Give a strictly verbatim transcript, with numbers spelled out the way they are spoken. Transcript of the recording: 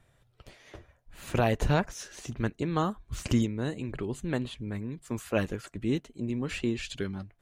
Freitags sieht man immer Muslime in großen Menschenmengen zum Freitagsgebet in die Moschee strömen.